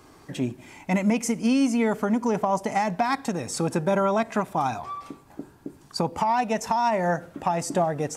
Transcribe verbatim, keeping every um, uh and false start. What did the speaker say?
and it makes it easier for nucleophiles to add back to this, so it's a better electrophile. So pi gets higher, pi star gets